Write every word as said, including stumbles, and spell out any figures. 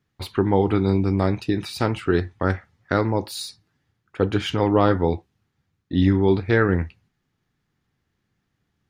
was promoted in the nineteenth century by Helmholtz's traditional rival, Ewald Hering.